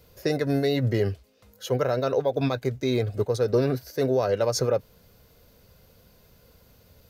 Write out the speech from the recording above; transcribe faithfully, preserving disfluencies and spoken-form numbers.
think maybe swi nga rhanga ni u va ku marketini because I don't think wa hi lava se